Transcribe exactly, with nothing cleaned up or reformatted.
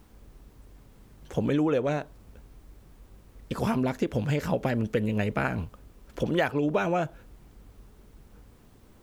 ผมไม่รู้เลยว่าอีกความรักที่ผมให้เขาไปมันเป็นยังไงบ้างผมอยากรู้บ้างว่า